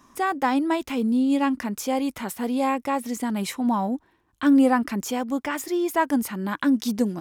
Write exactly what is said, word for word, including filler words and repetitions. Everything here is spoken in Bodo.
जादाइन मायथाइनि रांखान्थियारि थासारिया गाज्रि जानाय समाव आंनि रांखान्थियाबो गाज्रि जागोन सान्ना आं गिदोंमोन।